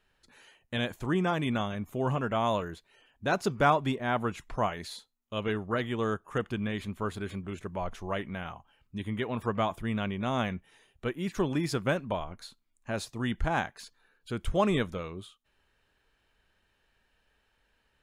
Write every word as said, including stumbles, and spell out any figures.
And at three ninety-nine, four hundred dollars, that's about the average price of a regular Cryptid Nation First Edition booster box right now. You can get one for about three ninety-nine, but each release event box has three packs. So twenty of those